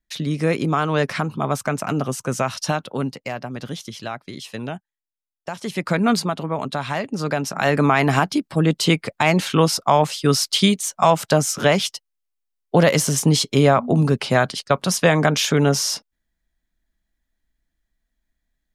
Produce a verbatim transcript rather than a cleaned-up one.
fliege, Immanuel Kant mal was ganz anderes gesagt hat und er damit richtig lag, wie ich finde, dachte ich, wir können uns mal drüber unterhalten, so ganz allgemein. Hat die Politik Einfluss auf Justiz, auf das Recht oder ist es nicht eher umgekehrt? Ich glaube, das wäre ein ganz schönes